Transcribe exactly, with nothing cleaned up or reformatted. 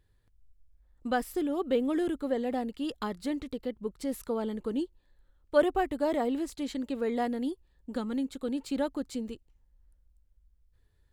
బస్సులో బెంగుళూరుకు వెళ్ళడానికి urgent ticket book చేసుకోవాలనుకుని, పొరపాటుగా రైల్వే స్టేషన్కి వెళ్ళానని గమనించుకొని చిరాకొచ్చింది.